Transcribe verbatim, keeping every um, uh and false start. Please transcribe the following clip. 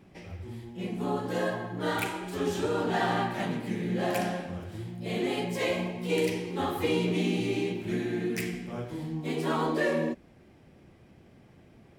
Il vaut demain toujours la canicule et l'été qui n'en finit plus étendu.